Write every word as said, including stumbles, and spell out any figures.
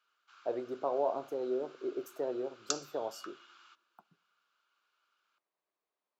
avec des parois intérieures et extérieures bien différenciées.